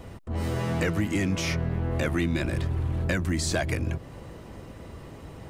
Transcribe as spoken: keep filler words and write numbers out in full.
Every inch, every minute, every second.